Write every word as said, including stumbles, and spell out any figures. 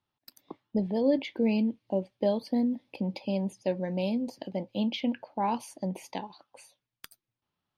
The village green of Bilton contains the remains of an ancient cross and stocks.